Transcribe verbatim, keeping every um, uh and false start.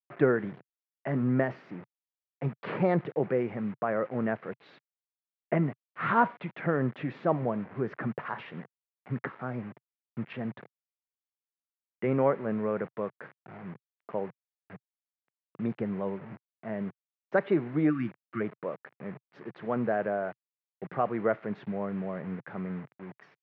dirty and messy and can't obey him by our own efforts, and have to turn to someone who is compassionate and kind and gentle. Dane Ortlund wrote a book um, called Meek and Lowly, and it's actually a really great book. It's, it's one that uh, we'll probably reference more and more in the coming weeks.